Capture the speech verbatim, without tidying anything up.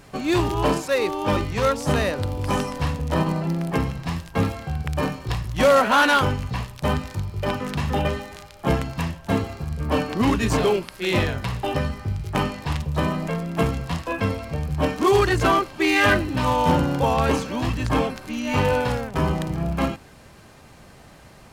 You say for yourselves, Your Honor, Rudies don't fear. Rudies don't fear, no boys, Rudies don't fear.